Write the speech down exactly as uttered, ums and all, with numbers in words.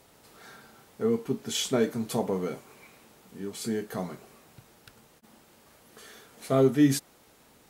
They will put the snake on top of it. You'll see it coming. So these